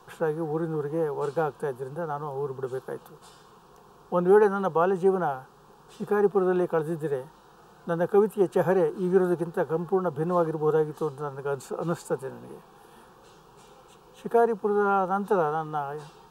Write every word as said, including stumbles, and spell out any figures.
ಅಷ್ಟಾಗಿ ಊರಿನವರಿಗೆ ವರ್ಗ ಆಗ್ತಾಯಿದ್ದರಿಂದ ನಾನು ಊರು ಬಿಡಬೇಕಾಯಿತು. ಒಂದು ವೇಳೆ ನನ್ನ ಬಾಲ್ಯಜೀವನ ಶಿಕಾರಿಪುರದಲ್ಲಿ ಕಳೆದಿದ್ದರೆ ನನ್ನ ಕವಿತೆಯ ಚಹರೆ ಈಗಿರೋದಕ್ಕಿಂತ ಸಂಪೂರ್ಣ ಭಿನ್ನವಾಗಿರ್ಬೋದಾಗಿತ್ತು ಅಂತ ನನಗೆ ಅನಿಸ್ ಅನ್ನಿಸ್ತದೆ ನನಗೆ. ಶಿಕಾರಿಪುರದ ನಂತರ ನನ್ನ